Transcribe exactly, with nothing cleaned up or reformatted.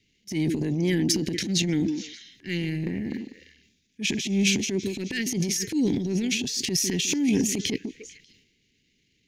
Il faut devenir une sorte de transhumain. Euh, je ne crois pas à ces discours. En revanche, ce que ça change, c'est que